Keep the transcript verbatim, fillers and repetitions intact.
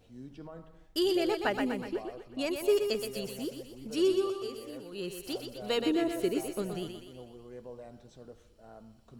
ഈ నెల పదిహేను N C S T C G you A C oh S T webinar series ఉంది.